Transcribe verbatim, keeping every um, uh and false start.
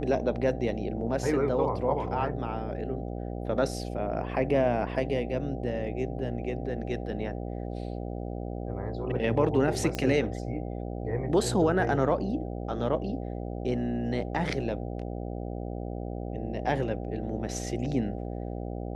لا ده بجد يعني ايوه الممثل ايوه دوت طبعا راح طبعا قعد عادي. مع ايلون. فبس فحاجة حاجة جامدة جدا جدا جدا يعني. انا عايز اقول لك آه، ان هو برضو نفس ممثل الكلام. تمثيل جامد بص هو انا انا جدا. رأيي انا رأيي ان اغلب ان اغلب الممثلين